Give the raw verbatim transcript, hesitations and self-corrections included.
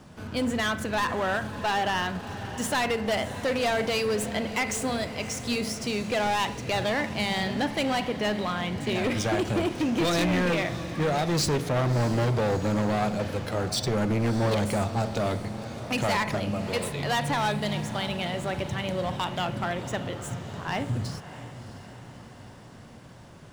ins and outs of at work, but um, decided that thirty hour day was an excellent excuse to get our act together, and nothing like a deadline to yeah, exactly. get well, you and you're, here. You're obviously far more mobile than a lot of the carts too. I mean, you're more yes. like a hot dog. Exactly. Cart kind of it's that's how I've been explaining it, as like a tiny little hot dog cart, except it's high, which is